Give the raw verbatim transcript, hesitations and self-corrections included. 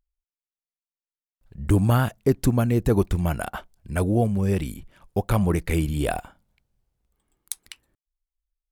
Nduma ĩtumanĩte gũtumana, naguo mweri ũkamũrĩka iria.